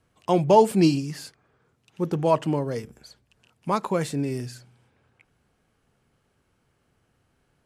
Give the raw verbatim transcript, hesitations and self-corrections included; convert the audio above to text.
on both knees with the Baltimore Ravens. My question is,